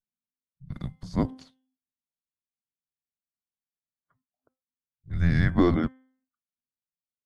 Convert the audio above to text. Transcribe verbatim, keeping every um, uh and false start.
بالظبط. ليه ايه بقى؟ ليه؟